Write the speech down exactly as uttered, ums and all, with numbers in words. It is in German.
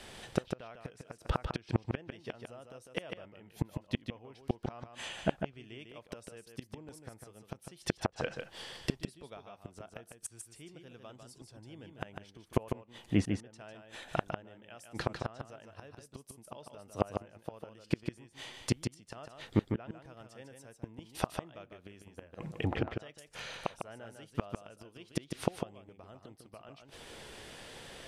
das stärker ist als praktisch notwendig ansah, dass er beim Impfen auf die Überholspur kam, ein Privileg, auf das selbst die Bundeskanzlerin verzichtet hatte. Der Duisburger Hafen sei als systemrelevantes Unternehmen eingestuft worden, ließ sich mitteilen. Allein im ersten Quartal sei ein halbes Dutzend Auslandsreisen erforderlich gewesen, die, Zitat, mit langen Quarantänezeiten nicht vereinbar gewesen wären. Im Klartext, aus seiner Sicht war es also richtig, vorrangige Behandlung zu beanspruchen.